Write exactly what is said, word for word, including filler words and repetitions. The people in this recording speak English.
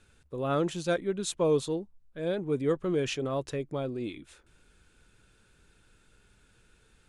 The lounge is at your disposal, and with your permission I'll take my leave.